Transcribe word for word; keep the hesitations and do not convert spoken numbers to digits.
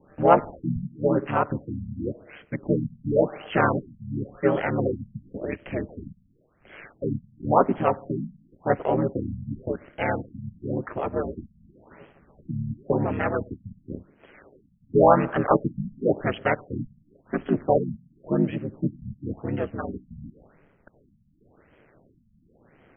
What what happened to you? Because your child is still emulating for education. Multitasking has always been important and more collaborative. From a narrative perspective, from an architectural perspective, system solves one given system with Windows ninety-five.